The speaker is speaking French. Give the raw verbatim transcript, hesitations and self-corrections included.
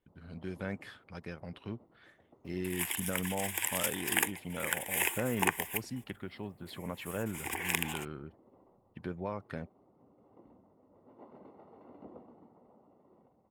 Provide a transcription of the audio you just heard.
de, de vaincre la guerre entre eux. Et finalement, ouais, et, et fina- enfin, il évoque aussi quelque chose de surnaturel. Il, euh, il peut voir qu'un